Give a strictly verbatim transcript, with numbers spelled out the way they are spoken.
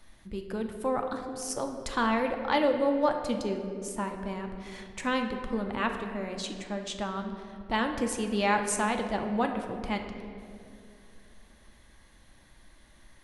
Be good, for I'm so tired. I don't know what to do, sighed Bab, trying to pull him after her as she trudged on, bound to see the outside of that wonderful tent.